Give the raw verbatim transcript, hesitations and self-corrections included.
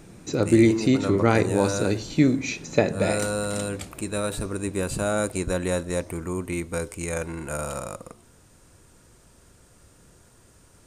His ability to write was a huge setback. Uh, kita seperti biasa, kita lihat-lihat dulu di bagian uh,